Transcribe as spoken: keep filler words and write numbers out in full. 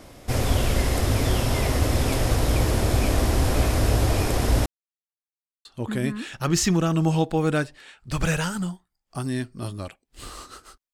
OK? Mm-hmm. Aby si mu ráno mohol povedať dobré ráno a nie nazdar.